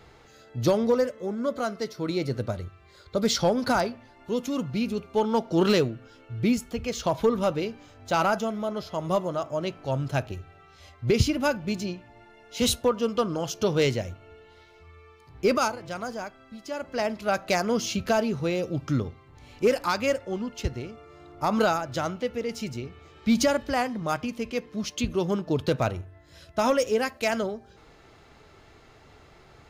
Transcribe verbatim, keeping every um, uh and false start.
জঙ্গলের অন্য প্রান্তে ছড়িয়ে যেতে পারে। তবে সংখ্যায় প্রচুর বীজ উৎপন্ন করলেও বীজ থেকে সফলভাবে চারা জন্মানোর সম্ভাবনা অনেক কম থাকে। বেশিরভাগ বীজই শেষ পর্যন্ত নষ্ট হয়ে যায়। এবার জানা যাক পিচার প্ল্যান্টরা কেন শিকারী হয়ে উঠল। এর আগের অনুচ্ছেদে আমরা জানতে পেরেছি যে পিচার প্ল্যান্ট মাটি থেকে পুষ্টি গ্রহণ করতে পারে। তাহলে এরা কেন